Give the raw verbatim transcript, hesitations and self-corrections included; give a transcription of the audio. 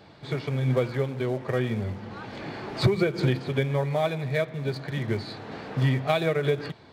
Invasion der Ukraine. Zusätzlich zu den normalen Härten des Krieges, die alle relativ